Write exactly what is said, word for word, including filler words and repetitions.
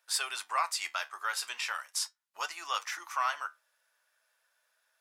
Soda's brought to you by Progressive Insurance. Whether you love true crime or...